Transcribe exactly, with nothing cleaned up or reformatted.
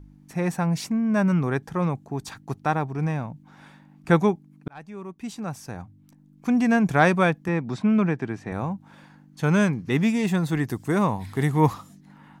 세상 신나는 노래 틀어놓고 자꾸 따라 부르네요. 결국 라디오로 핏이 났어요. 쿤디는 드라이브 할 때 무슨 노래 들으세요? 저는 내비게이션 소리 듣고요. 그리고